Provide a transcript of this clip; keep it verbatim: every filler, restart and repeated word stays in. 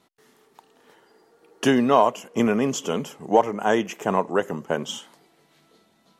Do not, in an instant, what an age cannot recompense.